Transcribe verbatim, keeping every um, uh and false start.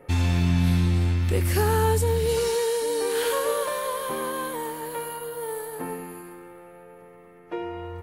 Because of you.